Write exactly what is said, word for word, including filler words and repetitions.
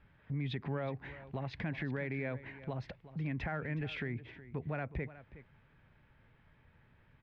Music Row, lost country radio, lost the entire industry. But what I picked